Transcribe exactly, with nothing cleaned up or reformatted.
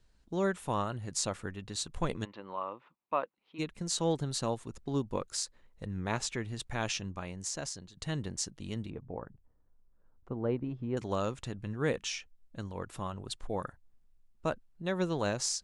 Lord Fawn had suffered a disappointment in love, but he had consoled himself with blue books and mastered his passion by incessant attendance at the India board. The lady he had loved had been rich, and Lord Fawn was poor. But nevertheless,